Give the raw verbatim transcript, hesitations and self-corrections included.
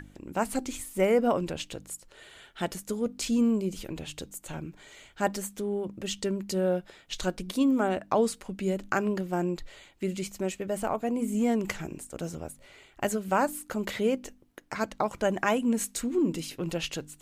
Was hat dich selber unterstützt? Hattest du Routinen, die dich unterstützt haben? Hattest du bestimmte Strategien mal ausprobiert, angewandt, wie du dich zum Beispiel besser organisieren kannst oder sowas? Also was konkret hat auch dein eigenes Tun dich unterstützt?